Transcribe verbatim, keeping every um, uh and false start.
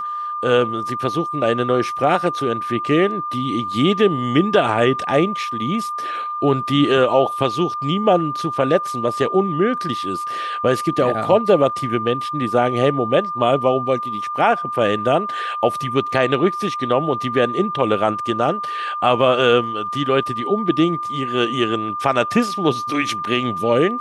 Ähm, sie versuchen eine neue Sprache zu entwickeln, die jede Minderheit einschließt und die äh, auch versucht, niemanden zu verletzen, was ja unmöglich ist. Weil es gibt ja auch Ja. konservative Menschen, die sagen, hey, Moment mal, warum wollt ihr die Sprache verändern? Auf die wird keine Rücksicht genommen und die werden intolerant genannt. Aber ähm, die Leute, die unbedingt ihre, ihren Fanatismus durchbringen wollen,